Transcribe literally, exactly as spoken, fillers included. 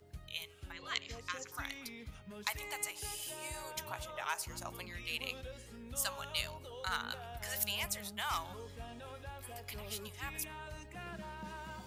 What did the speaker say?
in my life as a friend? I think that's a huge question to ask yourself when you're dating someone new. Um, because if the answer is no, the connection you have is